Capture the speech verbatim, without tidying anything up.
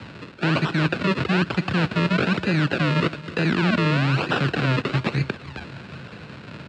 Dann